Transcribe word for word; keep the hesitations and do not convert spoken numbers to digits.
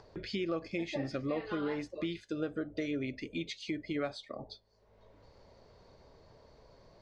Q P locations have locally raised beef delivered daily to each Q P restaurant.